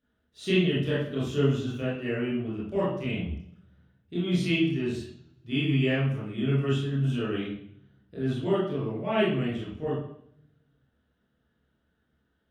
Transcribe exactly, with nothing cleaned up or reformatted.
Senior Technical Services veterinarian with the pork team. He received his D V M from the University of Missouri and has worked on a wide range of pork